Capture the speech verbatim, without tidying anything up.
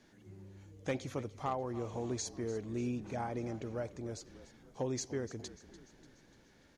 Thank you for the power of your Holy Spirit, lead, guiding, and directing us. Holy Spirit, continue.